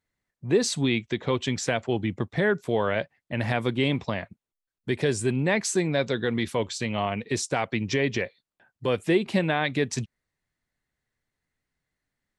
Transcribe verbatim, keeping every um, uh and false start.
This week, the coaching staff will be prepared for it and have a game plan, because the next thing that they're going to be focusing on is stopping J J. But if they cannot get to